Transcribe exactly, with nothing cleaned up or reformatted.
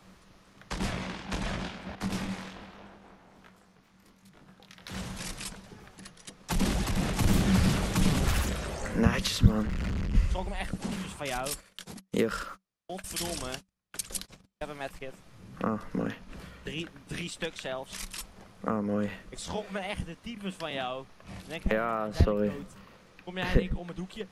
Netjes, man. Zal ik hem echt voetjes van jou? Hier. Godverdomme. Ik heb een medkit. Ah, mooi. Drie, drie stuk zelfs. Ah, mooi. Ik schrok me echt de types van jou. Denk, ja, sorry. Kom jij in één keer om het hoekje?